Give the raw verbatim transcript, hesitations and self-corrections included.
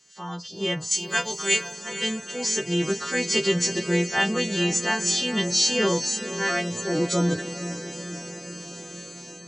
FARC E M C rebel groups had been forcibly recruited into the group and were used as human shields. Marin called on the